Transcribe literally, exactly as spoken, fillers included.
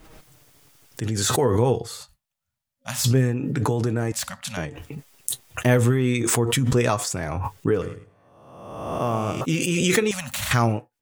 They need to score goals. That's been the Golden Knights' kryptonite. Every for two playoffs now, really. Uh, you, you can even count